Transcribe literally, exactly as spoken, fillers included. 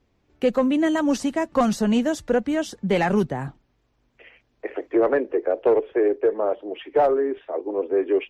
que combinan la música con sonidos propios de la ruta. Efectivamente, catorce temas musicales, algunos de ellos